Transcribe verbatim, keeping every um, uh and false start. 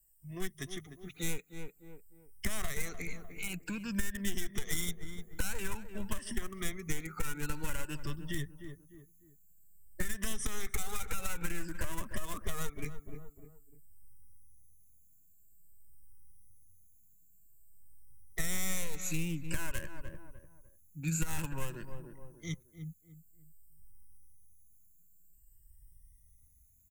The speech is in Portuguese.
Muita, tipo, porque, cara, eu, eu, eu, tudo nele me irrita. E, e tá eu compartilhando o meme dele com a minha namorada todo dia. Ele dançando, calma, calabresa, calma, calma, calabresa. É, sim, cara. Bizarro, mano.